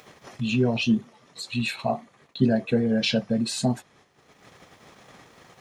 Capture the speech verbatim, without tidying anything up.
Giorgi Svifra qui l'accueille à la chapelle Saint-François.